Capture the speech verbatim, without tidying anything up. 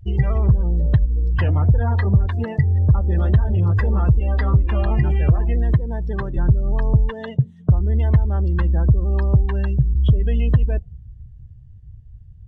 Come in here, mama, me make her go away. Baby, you keep it.